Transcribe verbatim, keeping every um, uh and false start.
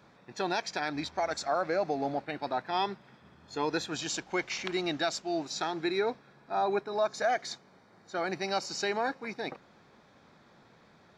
Until next time, these products are available at lowmo paintball dot com. So this was just a quick shooting and decibel sound video uh, with the Luxe X. So anything else to say, Mark? What do you think?